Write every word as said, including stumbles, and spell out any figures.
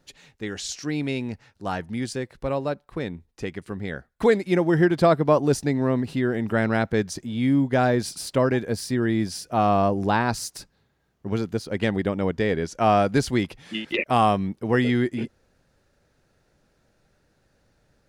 They are streaming live music, but I'll let Quinn take it from here. Quinn, you know, we're here to talk about Listening Room here in Grand Rapids. You guys started a series uh, last, or was it this? Again, we don't know what day it is. Uh, this week, yeah. um, where you...